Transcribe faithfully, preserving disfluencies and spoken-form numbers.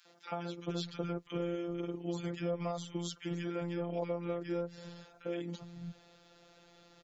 Tanishib qilib, o'ziga maxsus belgilangan olamlarga